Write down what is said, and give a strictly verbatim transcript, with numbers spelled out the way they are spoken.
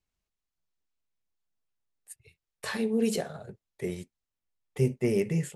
絶対無理じゃんって言ってて、で、そ